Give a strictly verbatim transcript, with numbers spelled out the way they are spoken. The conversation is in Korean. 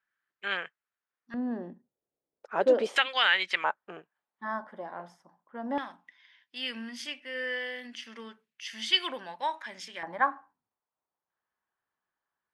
응. 음. 아주 그 비싼 건 아니지만 응. 아 그래 알았어. 그러면 이 음식은 주로 주식으로 먹어? 간식이 아니라?